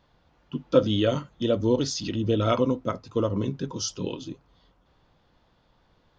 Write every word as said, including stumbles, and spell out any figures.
Tuttavia, i lavori si rivelarono particolarmente costosi.